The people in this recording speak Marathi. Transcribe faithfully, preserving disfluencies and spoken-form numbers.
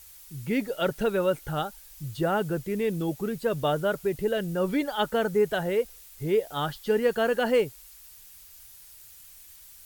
गिग अर्थव्यवस्था ज्या गतीने नोकरीच्या बाजारपेठेला नवीन आकार देत आहे, हे आश्चर्यकारक आहे.